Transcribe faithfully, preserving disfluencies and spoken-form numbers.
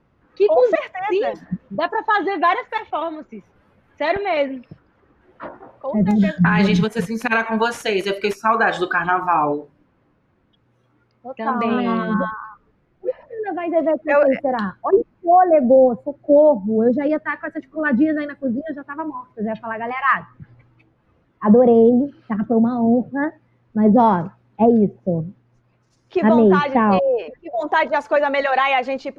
Que com certeza sim, dá para fazer várias performances. Sério mesmo. Com certeza. Ai, gente, vou ser sincera com vocês. Eu fiquei com saudade do carnaval. Também. Vai dever ser, será? Olha o fôlego, socorro. Eu já ia estar com essas coladinhas aí na cozinha, eu já estava morta. Eu já ia falar, galera, adorei, tá? Foi uma honra. Mas, ó, é isso. Que Amei, vontade, de, que vontade de as coisas melhorar e a gente ir